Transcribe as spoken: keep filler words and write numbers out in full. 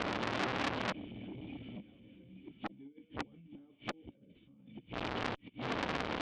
Do it one mouthful at a time.